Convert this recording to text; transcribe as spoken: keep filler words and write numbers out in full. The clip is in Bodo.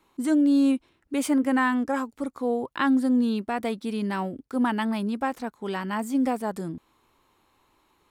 जोंनि बेसेनगोनां ग्राहकफोरखौ आं जोंनि बादायगिरिनाव गोमानांनायनि बाथ्राखौ लाना जिंगा जादों।